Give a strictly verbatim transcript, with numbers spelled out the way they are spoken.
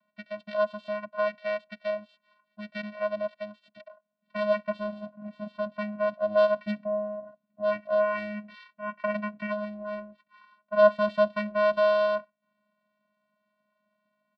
We can also start a podcast because we didn't have enough things to do. I like to do this is something that a lot of people like I are kind of dealing with, but also something that uh